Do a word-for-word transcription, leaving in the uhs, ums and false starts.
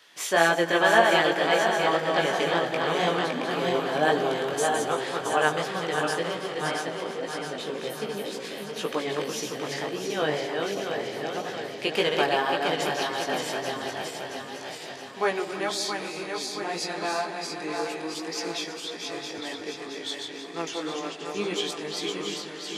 S'ha de treballar en el canal social internacional, que non é o mesmo que o Nadal e o Nadal, non? Agora mesmo temos máis aportación dos seus veciños, supoño non posible cariño e oño e que quere para esta casa. Bueno, pois, máis alá de os vos desexos, evidentemente, non só os niños extensivos,